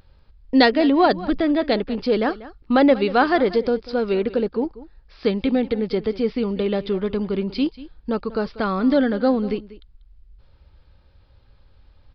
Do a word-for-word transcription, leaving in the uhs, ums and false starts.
నగలు అద్భుతంగా కనిపించేలా మన వివాహ రజతోత్సవ వేడుకలకు సెంటిమెంటును జతచేసి ఉండేలా చూడటం గురించి నాకు కాస్త ఆందోళనగా ఉంది.